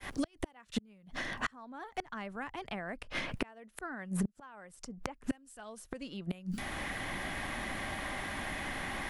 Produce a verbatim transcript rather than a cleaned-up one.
Late that afternoon, Helma and Ivra and Eric gathered ferns and flowers to deck themselves for the evening.